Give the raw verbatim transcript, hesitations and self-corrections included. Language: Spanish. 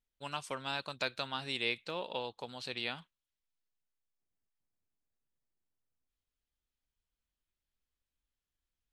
¿Una forma de contacto más directo o cómo sería?